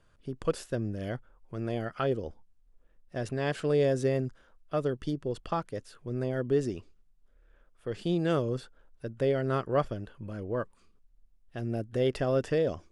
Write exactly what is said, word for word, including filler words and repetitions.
He puts them there when they are idle, as naturally as in other people's pockets when they are busy. For he knows that they are not roughened by work, and that they tell a tale.